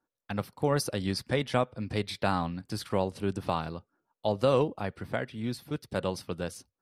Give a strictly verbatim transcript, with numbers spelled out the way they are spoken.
And of course I use page up and page down to scroll through the file, although I prefer to use foot pedals for this.